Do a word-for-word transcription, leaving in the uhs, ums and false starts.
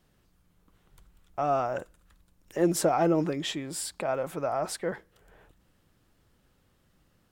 Uh, and so I don't think she's got it for the Oscar.